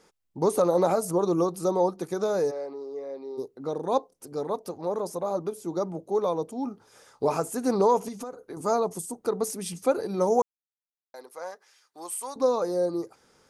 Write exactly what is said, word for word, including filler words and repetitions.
بص، انا انا حاسس برضو اللي هو زي ما قلت كده، يعني يعني جربت جربت مره صراحه البيبسي وجنبه كولا على طول، وحسيت ان هو في فرق فعلا في السكر، بس مش الفرق اللي هو يعني فاهم. والصودا يعني